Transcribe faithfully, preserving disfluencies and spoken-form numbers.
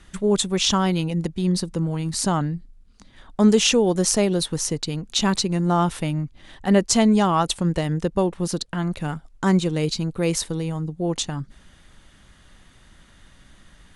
Water was shining in the beams of the morning sun. On the shore the sailors were sitting, chatting and laughing, and at ten yards from them the boat was at anchor, undulating gracefully on the water.